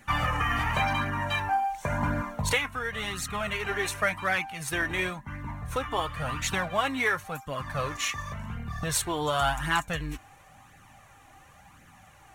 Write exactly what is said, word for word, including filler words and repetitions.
Stanford is going to introduce Frank Reich as their new football coach, their one-year football coach. This will uh, happen